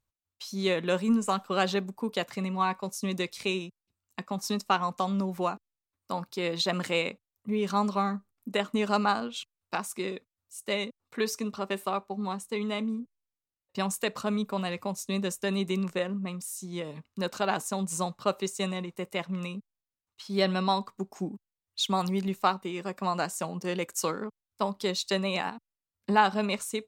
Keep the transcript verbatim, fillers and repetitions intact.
Puis euh, Laurie nous encourageait beaucoup, Catherine et moi, à continuer de créer, à continuer de faire entendre nos voix. Donc, euh, j'aimerais lui rendre un dernier hommage parce que c'était plus qu'une professeure pour moi, c'était une amie. Puis on s'était promis qu'on allait continuer de se donner des nouvelles, même si euh, notre relation, disons, professionnelle était terminée. Puis elle me manque beaucoup. Je m'ennuie de lui faire des recommandations de lecture. Donc, je tenais à la remercier